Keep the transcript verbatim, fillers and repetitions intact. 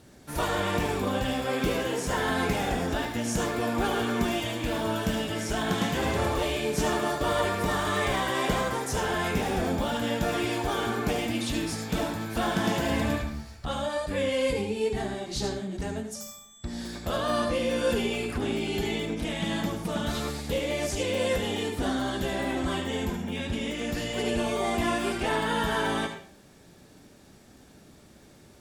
Find whatever you desire, like a sucker run when you're the designer. The wings of a butterfly, eye of a tiger. Whatever you want, baby, choose your fighter. A pretty knight in shining diamonds, a beauty queen in camouflage, is giving thunder, lightning when you're giving all you got.